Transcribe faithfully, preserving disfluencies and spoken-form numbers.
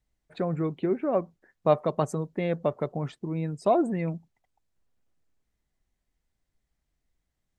é um jogo que eu jogo. Pra ficar passando tempo, pra ficar construindo sozinho.